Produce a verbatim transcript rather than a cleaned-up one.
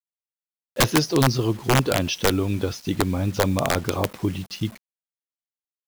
Es ist unsere Grundeinstellung, dass die Gemeinsame Agrarpolitik